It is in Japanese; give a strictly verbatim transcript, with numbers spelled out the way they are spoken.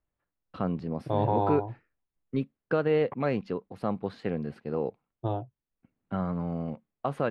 感じますね。僕、あ日課で毎日お、お散歩してるんですけど、あ、はい。あのー朝